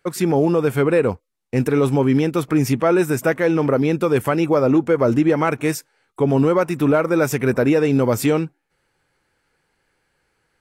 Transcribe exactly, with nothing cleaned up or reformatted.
Próximo uno de febrero. Entre los movimientos principales destaca el nombramiento de Fanny Guadalupe Valdivia Márquez como nueva titular de la Secretaría de Innovación,